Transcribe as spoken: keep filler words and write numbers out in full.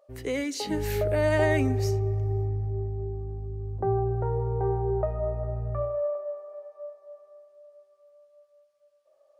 Picture frames.